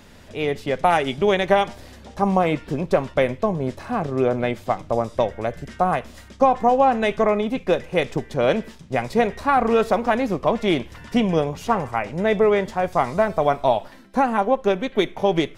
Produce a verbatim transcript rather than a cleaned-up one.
เอเชียใต้อีกด้วยนะครับทำไมถึงจำเป็นต้องมีท่าเรือในฝั่งตะวันตกและทิศใต้ก็เพราะว่าในกรณีที่เกิดเหตุฉุกเฉินอย่างเช่นท่าเรือสำคัญที่สุดของจีนที่เมืองซ่างไห่ในบริเวณชายฝั่งด้านตะวันออกถ้าหากว่าเกิดวิกฤตโควิด